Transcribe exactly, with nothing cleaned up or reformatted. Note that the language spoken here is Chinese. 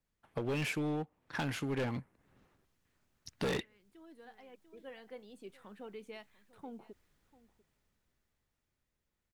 呃温书看书这样。对，就会觉得哎呀，一个人跟你一起承受这些痛苦痛苦。